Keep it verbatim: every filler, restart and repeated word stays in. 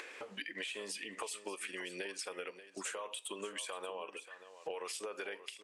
Mission Impossible filmindeydi sanırım. Uşağı tuttuğunda bir sahne vardı. Orası da direkt